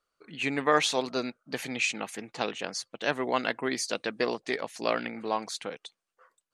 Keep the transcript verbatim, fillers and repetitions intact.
universal de- definition of intelligence, but everyone agrees that the ability of learning belongs to it.